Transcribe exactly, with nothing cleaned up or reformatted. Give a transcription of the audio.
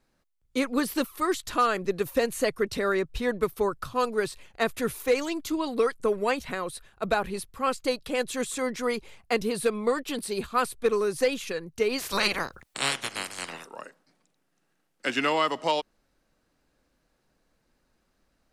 It was the first time the defense secretary appeared before Congress after failing to alert the White House about his prostate cancer surgery and his emergency hospitalization days later. I did not handle it right. As you know, I have apologized.